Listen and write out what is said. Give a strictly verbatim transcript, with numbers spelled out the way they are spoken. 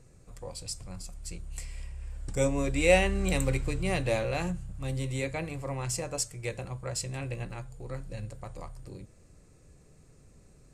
proses transaksi. Kemudian yang berikutnya adalah menyediakan informasi atas kegiatan operasional dengan akurat dan tepat waktu.